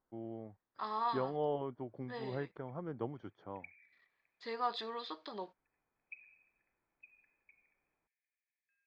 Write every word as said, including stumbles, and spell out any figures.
고 아, 영어도 공부할 네. 겸 하면 너무 좋죠. 제가 주로 썼던 어